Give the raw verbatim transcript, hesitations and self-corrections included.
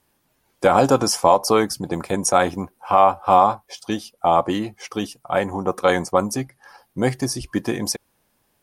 Der Halter des Fahrzeugs mit dem Kennzeichen H H A B hundertdreiundzwanzig möchte sich bitte im